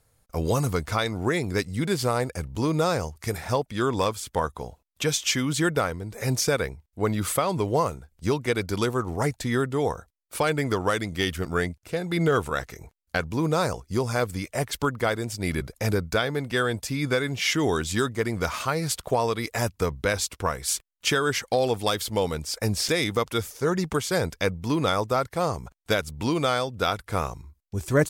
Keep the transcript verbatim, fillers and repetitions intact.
A one-of-a-kind ring that you design at Blue Nile can help your love sparkle. Just choose your diamond and setting. When you've found the one, you'll get it delivered right to your door. Finding the right engagement ring can be nerve-wracking. At Blue Nile, you'll have the expert guidance needed and a diamond guarantee that ensures you're getting the highest quality at the best price. Cherish all of life's moments and save up to thirty percent at Blue Nile dot com. That's Blue Nile dot com. With threats